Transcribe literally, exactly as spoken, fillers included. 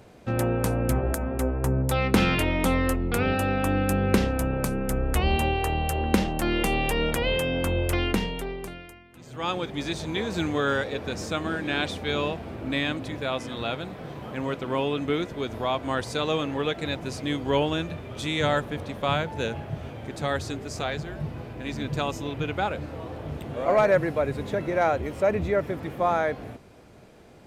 Ron with Musician News, and we're at the Summer Nashville NAMM two thousand eleven, and we're at the Roland booth with Rob Marcello, and we're looking at this new Roland G R fifty-five, the guitar synthesizer, and he's going to tell us a little bit about it. All right, everybody, so check it out. Inside the G R fifty-five,